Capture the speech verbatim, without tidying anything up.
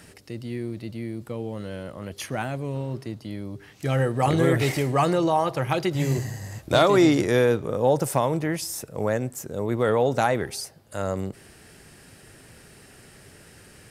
Did you did you go on a on a travel? Did you you're a runner? Did you run a lot, or how did you? No, we uh, all the founders went. Uh, we were all divers. Um,